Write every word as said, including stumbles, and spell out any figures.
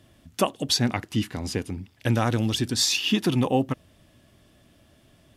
dat op zijn actief kan zetten. En daaronder zitten schitterende opera.